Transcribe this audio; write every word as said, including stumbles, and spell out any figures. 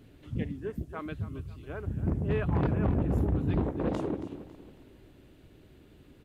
fiscaliser, c'est faire mettre un oxygène et emmener en question nos économies.